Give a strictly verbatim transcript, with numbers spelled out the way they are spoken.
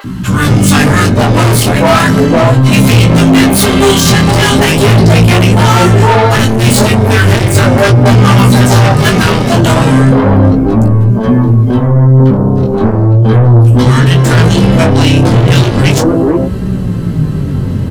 Tyrant the monster one. You feed them in solution till they can't take anymore. When they stick their heads up, rip them off and slam them out the door. Learn and travel quickly, you'll reach